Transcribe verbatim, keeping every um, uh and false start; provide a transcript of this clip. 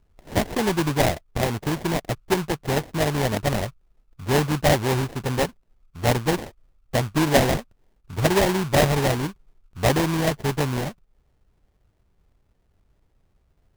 సత్యనిధుడిగా ఆయన చేసిన అత్యంత చిరస్మరణీయ నటన జోగీతా వోహి సికందర్, గర్దష్, తక్దీర్వాలా, ఘర్వాలీ బాహర్వాలీ, బడే మియా ఛోటే మియా,